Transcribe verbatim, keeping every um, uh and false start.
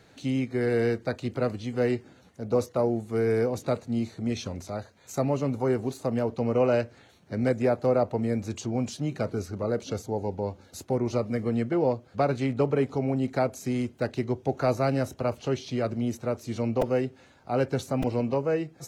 takiej prawdziwej dostał w ostatnich miesiącach. Samorząd województwa miał tą rolę mediatora pomiędzy, czy łącznika, to jest chyba lepsze słowo, bo sporu żadnego nie było, bardziej dobrej komunikacji, takiego pokazania sprawczości administracji rządowej, ale też samorządowej.